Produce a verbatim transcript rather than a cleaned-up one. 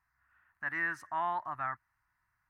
that is, all of our